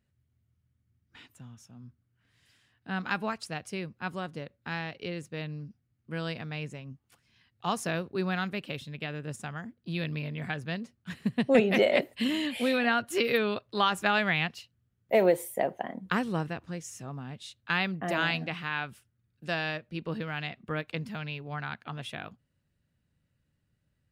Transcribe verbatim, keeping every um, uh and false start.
That's awesome. Um, I've watched that too. I've loved it. Uh, it has been really amazing. Also, we went on vacation together this summer, you and me and your husband. We did. We went out to Lost Valley Ranch. It was so fun. I love that place so much. I'm dying to have the people who run it, Brooke and Tony Warnock, on the show.